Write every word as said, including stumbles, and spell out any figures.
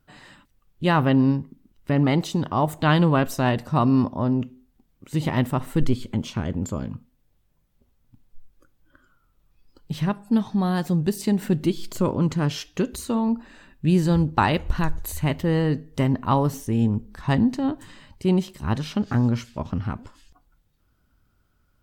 Ja, wenn, wenn Menschen auf deine Website kommen und sich einfach für dich entscheiden sollen. Ich habe noch mal so ein bisschen für dich zur Unterstützung, wie so ein Beipackzettel denn aussehen könnte, den ich gerade schon angesprochen habe.